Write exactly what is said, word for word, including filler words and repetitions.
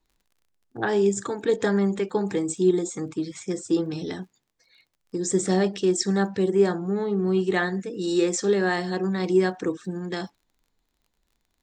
Ay, es completamente comprensible sentirse así, Mela. Y usted sabe que es una pérdida muy, muy grande y eso le va a dejar una herida profunda.